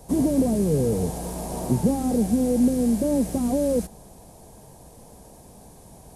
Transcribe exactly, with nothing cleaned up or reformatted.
Segundo aí, Jorge Mendonça, o